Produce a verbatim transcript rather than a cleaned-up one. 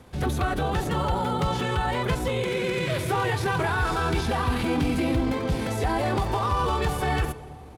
Там сватове знову оживає в красі, сонячна брама, мій шлях і мій дім, сяємо полум'я серця.